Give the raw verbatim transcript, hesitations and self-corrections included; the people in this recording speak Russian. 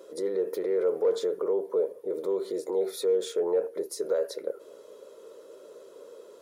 Делили три рабочих группы, и в двух из них все еще нет председателя.